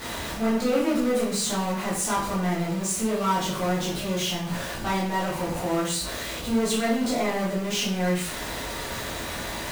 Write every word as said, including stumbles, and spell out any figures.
When David Livingstone had supplemented his theological education by a medical course, he was ready to enter the missionary